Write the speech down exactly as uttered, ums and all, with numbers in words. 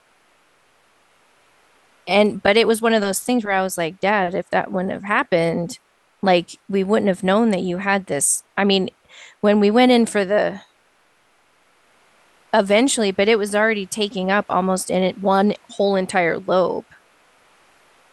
And, but it was one of those things where I was like, Dad, if that wouldn't have happened, like we wouldn't have known that you had this. I mean, when we went in for the eventually, but it was already taking up almost in it one whole entire lobe.